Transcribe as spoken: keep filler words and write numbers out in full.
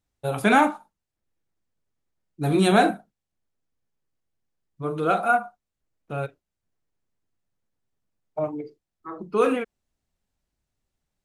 رافينها. لامين يامال. برضه لا. طيب. كنت تقول لي